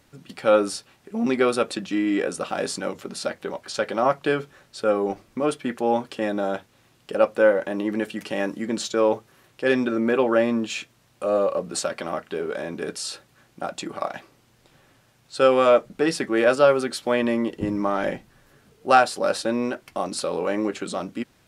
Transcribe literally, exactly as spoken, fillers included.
because it only goes up to G as the highest note for the second octave, so most people can uh, get up there, and even if you can't, you can still get into the middle range uh, of the second octave, and it's not too high. So uh, basically, as I was explaining in my last lesson on soloing, which was on B,